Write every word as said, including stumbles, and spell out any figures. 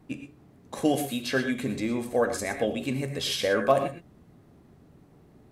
cool feature you can do. For example, we can hit the share button